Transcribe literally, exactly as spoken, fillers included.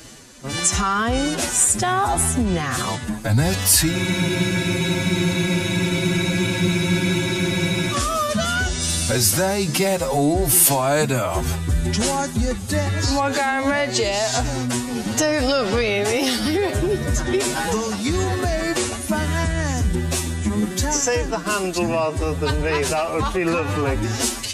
Time starts now. N F T. As they get all fired up. Am I going red yet? Don't look really. Save the handle rather than me, that would be lovely.